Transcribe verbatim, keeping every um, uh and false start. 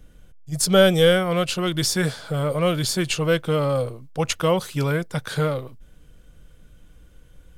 Nicméně, ono, člověk, když si, ono, když si člověk počkal chvíli, tak